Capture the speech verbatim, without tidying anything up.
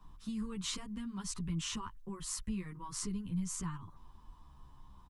He who had shed them must have been shot or speared while sitting in his saddle.